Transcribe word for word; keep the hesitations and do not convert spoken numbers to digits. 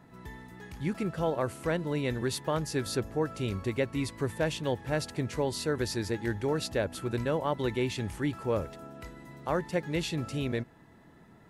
You can call our friendly and responsive support team to get these professional pest control services at your doorsteps with a no-obligation free quote. Our technician team